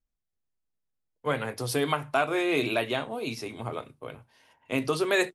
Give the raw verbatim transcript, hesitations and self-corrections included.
Bueno, entonces más tarde la llamo y seguimos hablando. Bueno, entonces me